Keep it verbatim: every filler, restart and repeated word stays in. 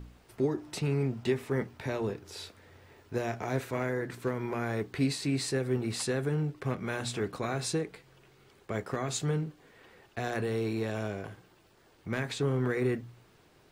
fourteen different pellets that I fired from my P C seventy-seven Pumpmaster Classic by Crosman at a uh, maximum rated